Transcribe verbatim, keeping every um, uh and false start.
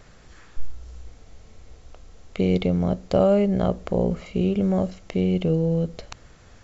перемотай на полфильма вперед